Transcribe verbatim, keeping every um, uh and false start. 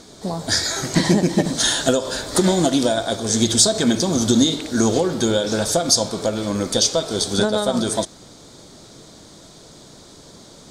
Moi. Alors, comment on arrive à, à conjuguer tout ça, puis en même temps, vous donnez le rôle de la, de la femme, ça on peut pas, on ne le cache pas, que vous êtes non, la non, femme non. de François.